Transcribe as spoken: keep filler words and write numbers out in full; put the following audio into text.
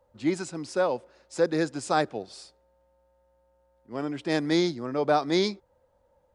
Jesus himself said to his disciples, you want to understand me? You want to know about me?